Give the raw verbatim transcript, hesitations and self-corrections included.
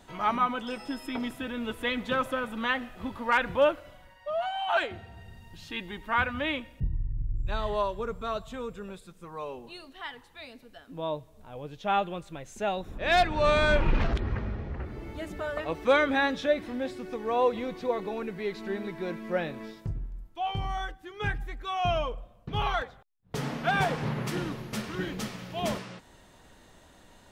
My mama lived to see me sit in the same jail cell as a man who could write a book. Boy, she'd be proud of me. Now, uh, what about children, Mister Thoreau? You've had experience with them. Well, I was a child once myself. Edward! Yes, Father? A firm handshake from Mister Thoreau. You two are going to be extremely good friends. Forward to Mexico! March! Hey! Two, three, four!